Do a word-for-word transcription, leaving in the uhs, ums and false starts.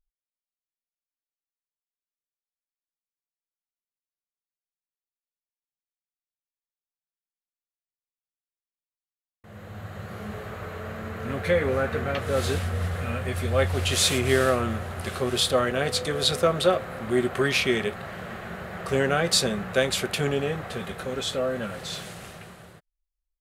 Okay, well that about does it. Uh, if you like what you see here on Dakota Starry Nights, give us a thumbs up. We'd appreciate it. Clear nights, and thanks for tuning in to Dakota Starry Nights.